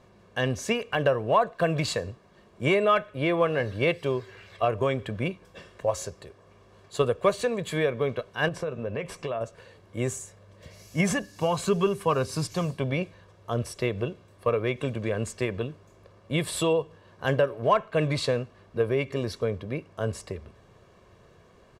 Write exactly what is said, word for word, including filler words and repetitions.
and see under what condition A zero, A one and A two are going to be positive. So the question which we are going to answer in the next class is, is it possible for a system to be unstable, for a vehicle to be unstable? If so, under what condition the vehicle is going to be unstable?